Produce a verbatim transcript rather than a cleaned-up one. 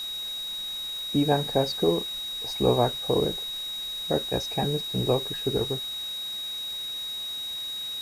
Ivan Krasko, a Slovak poet, worked as chemist and local sugar worker.